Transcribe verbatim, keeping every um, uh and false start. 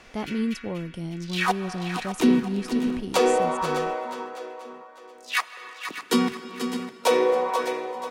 That means war again when we was only just getting used to the peace, says Dad.